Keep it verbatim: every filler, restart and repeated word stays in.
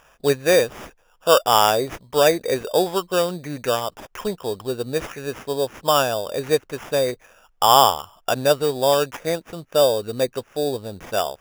With this, her eyes, bright as overgrown dewdrops, twinkled with a mischievous little smile, as if to say, "Ah, another large, handsome fellow to make a fool of himself."